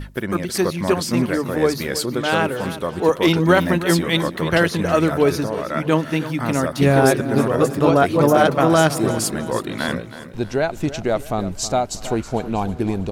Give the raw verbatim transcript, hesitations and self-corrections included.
Premier Scott Morrison řekl S B S, udržel fond zdravotní podpory in comparison to other voices, you don't think you can articulate the last The drought, Future Drought Fund starts at three point nine billion dollars.